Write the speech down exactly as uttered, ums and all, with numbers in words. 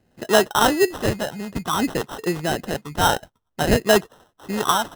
Like, I would say that Luka Doncic is that type of guy. I think, like, he also